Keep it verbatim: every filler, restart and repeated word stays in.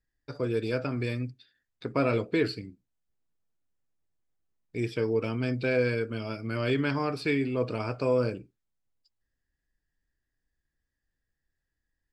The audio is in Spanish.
La joyería también que para los piercing. Y seguramente me va, me va a ir mejor si lo trabaja todo él.